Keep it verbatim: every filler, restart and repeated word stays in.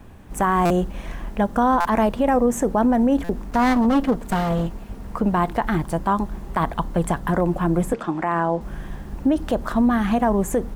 ใจแล้วก็อะไรที่เรารู้สึกว่ามันไม่ถูกต้องไม่ถูกใจคุณบาสก็อาจจะต้องตัดออกไปจากอารมณ์ความรู้สึกของเราไม่เก็บเข้ามาให้เรารู้สึก